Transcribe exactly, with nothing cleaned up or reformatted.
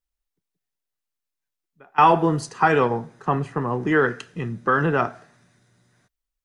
The album's title comes from a lyric in Burn It Up!